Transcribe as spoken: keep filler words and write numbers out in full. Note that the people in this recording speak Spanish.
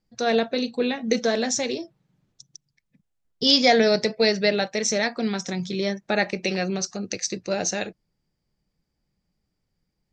toda la película, de toda la serie, y ya luego te puedes ver la tercera con más tranquilidad para que tengas más contexto y puedas saber.